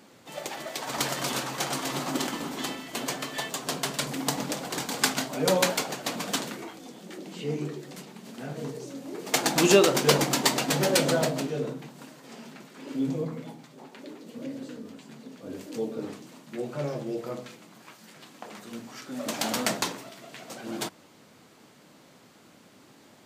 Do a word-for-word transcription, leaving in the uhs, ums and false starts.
Alo. Şey, neredeyiz? Buca'da. Buca'da, ya, Buca'da. Duydu. Hadi, Volkan. Volkan abi, Volkan. Kuş kanı.